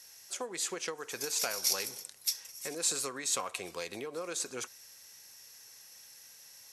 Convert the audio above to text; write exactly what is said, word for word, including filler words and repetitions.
That's where we switch over to this style of blade, and this is the resaw king blade. And you'll notice that there's